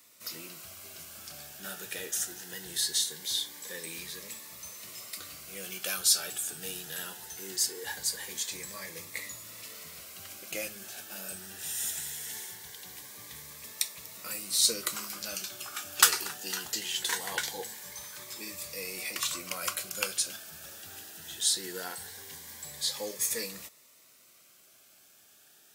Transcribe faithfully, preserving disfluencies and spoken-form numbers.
navigate through the menu systems fairly easily. The only downside for me now is it has a H D M I link. Again, um, I circumnavigated the digital output with a H D M I converter. You see that this whole thing